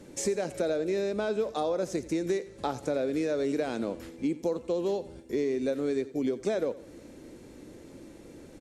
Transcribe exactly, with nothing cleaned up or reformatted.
Ser hasta la Avenida de Mayo, ahora se extiende hasta la Avenida Belgrano y por todo eh, la nueve de julio. Claro,